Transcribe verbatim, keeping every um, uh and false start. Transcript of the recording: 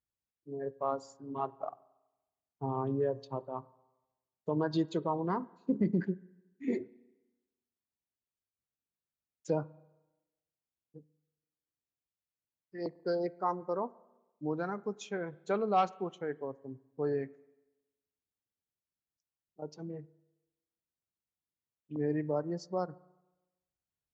मेरे पास माता। हाँ ये अच्छा था। तो मैं जीत चुका हूं ना। अच्छा, एक तो एक काम करो, मुझे ना कुछ, चलो लास्ट पूछो एक और तुम कोई एक। अच्छा मैं, मेरी बारी इस बार।